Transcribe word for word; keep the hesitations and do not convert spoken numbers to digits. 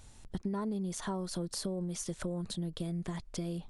But none in his household saw Mister Thornton again that day.